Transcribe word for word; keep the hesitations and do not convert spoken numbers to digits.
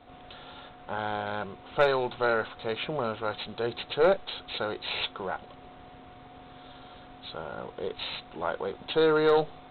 Um, failed verification when I was writing data to it, so it's scrap. So it's lightweight material,